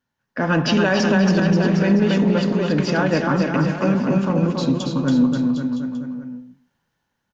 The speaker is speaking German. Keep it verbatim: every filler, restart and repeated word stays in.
Garantieleistungen sind notwendig, um das Potenzial der Bank im vollen Umfang nutzen zu können.